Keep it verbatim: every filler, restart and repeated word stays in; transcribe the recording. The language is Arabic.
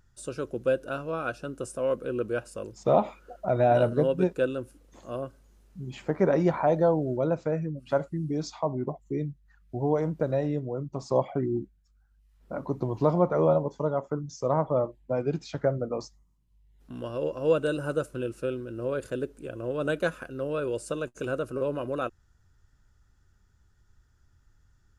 خمستاشر كوباية قهوة عشان تستوعب ايه اللي بيحصل. صح. انا انا لان هو بجد بيتكلم في... اه مش فاكر اي حاجه ولا فاهم ومش عارف مين بيصحى بيروح فين وهو امتى نايم وامتى صاحي و... لا، كنت متلخبط قوي وانا بتفرج على الفيلم الصراحه فما قدرتش اكمل اصلا. ما هو هو ده الهدف من الفيلم، ان هو يخليك، يعني هو نجح ان هو يوصل لك الهدف اللي هو معمول